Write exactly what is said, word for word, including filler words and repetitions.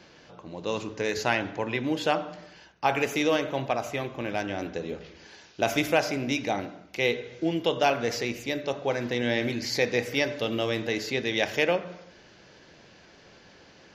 Como todos ustedes saben, por Limusa, ha crecido en comparación con el año anterior. Las cifras indican que un total de seiscientos cuarenta y nueve mil setecientos noventa y siete viajeros